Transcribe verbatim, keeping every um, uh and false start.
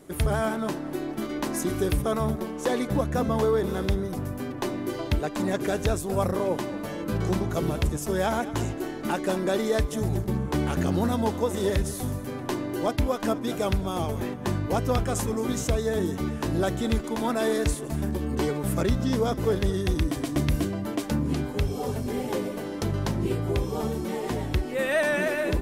Stefano, si Stefano, si alikuwa kama wewe na mimi, lakini akajazwa roho. Kumbuka mateso yake, akaangalia juu, akamwona Mwokozi Yesu. Watu wakapiga mawe, watu wakasuluhisha yeye, lakini kumwona Yesu ndiye mfariji wa kweli. Nikuone, nikuone, yeah.